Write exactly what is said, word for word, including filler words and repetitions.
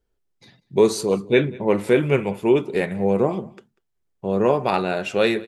بص، هو الفيلم هو الفيلم المفروض يعني هو رعب. هو رعب على شوية